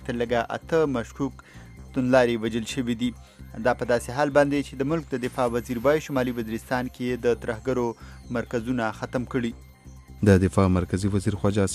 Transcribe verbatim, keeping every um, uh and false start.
پرتله اته مشکوک توندلارې وژل شوي دي. دا په داسې حال باندې چې د ملک د دفاع وزیر وایي شمالي وزیرستان کې د ترهګرو مرکزونه ختم کړي. د دفاع مرکزی وزیر خواجه